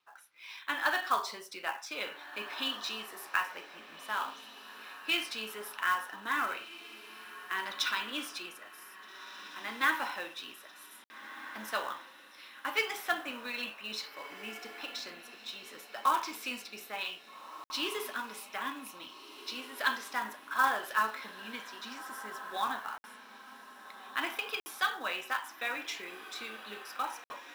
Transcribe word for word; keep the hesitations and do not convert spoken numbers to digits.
And other cultures do that too. They paint Jesus as they paint themselves. Here's Jesus as a Maori, and a Chinese Jesus, and a Navajo Jesus, and so on. I think there's something really beautiful in these depictions of Jesus. The artist seems to be saying, Jesus understands me. Jesus understands us, our community. Jesus is one of us. And I think in some ways that's very true to Luke's Gospel.